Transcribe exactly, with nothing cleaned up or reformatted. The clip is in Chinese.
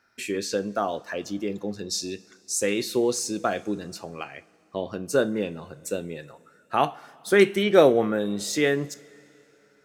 学生到台积电工程师，谁说失败不能重来？哦，很正面哦，很正面哦。好，所以第一个我们先